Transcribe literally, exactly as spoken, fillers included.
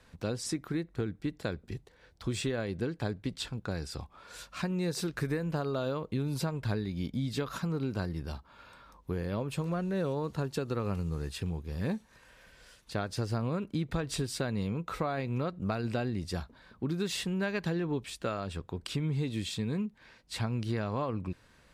달 시크릿 별빛 달빛, 도시의 아이들 달빛 창가에서, 한예슬 그댄 달라요, 윤상 달리기, 이적 하늘을 달리다. 왜 엄청 많네요. 달자 들어가는 노래 제목에. 자, 차상은 이팔칠사 님 Crying Not 말 달리자, 우리도 신나게 달려봅시다 하셨고, 김혜주 씨는 장기하와 얼굴.